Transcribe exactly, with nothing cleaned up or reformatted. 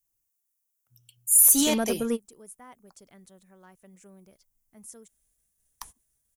Siete. Her mother believed it was that which had entered her life and ruined it, and so